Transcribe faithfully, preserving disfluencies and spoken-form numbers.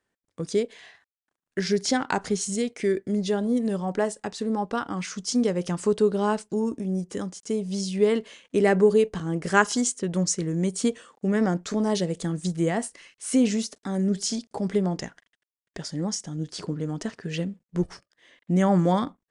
OK? Je tiens à préciser que Midjourney ne remplace absolument pas un shooting avec un photographe ou une identité visuelle élaborée par un graphiste dont c'est le métier ou même un tournage avec un vidéaste. C'est juste un outil complémentaire. Personnellement, c'est un outil complémentaire que j'aime beaucoup. Néanmoins,